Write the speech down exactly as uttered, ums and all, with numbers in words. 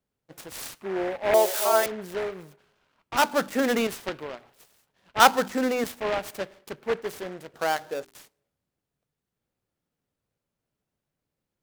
to school, all kinds of opportunities for growth, opportunities for us to, to put this into practice.